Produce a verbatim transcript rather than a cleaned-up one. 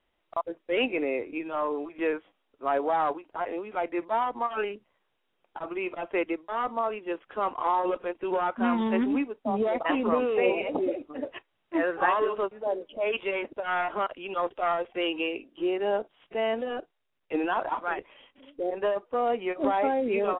I was thinking it, you know, we just, like, wow. We I, and we like, did Bob Marley, I believe I said, did Bob Marley just come all up and through our conversation? Mm-hmm. We were talking yes, about something. And all of a sudden, K J started, you know, started singing, get up, stand up. And then I, I right. stand up for your rights, you know.